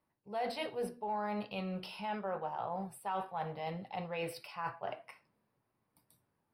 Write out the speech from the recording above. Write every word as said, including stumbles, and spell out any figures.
Leggett was born in Camberwell, South London, and raised Catholic.